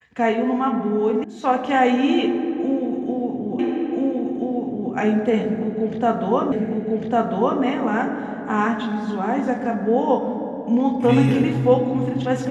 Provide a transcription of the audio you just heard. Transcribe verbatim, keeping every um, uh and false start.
Caiu numa bolha, só que aí o, o, o, o, a inter, o computador, o computador, né, lá, a arte visuais acabou montando aquele Via. fogo como se ele tivesse